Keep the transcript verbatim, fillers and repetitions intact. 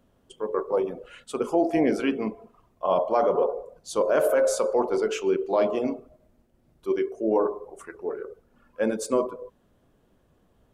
proper plugin. So the whole thing is written uh, pluggable. So F X support is actually a plugin to the core of Recorder. And it's not